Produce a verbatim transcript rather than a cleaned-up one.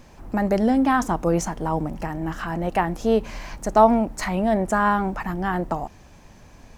มันเป็นเรื่องยากสำหรับบริษัทเราเหมือนกันนะคะในการที่จะต้องใช้เงินจ้างพนักงานต่อ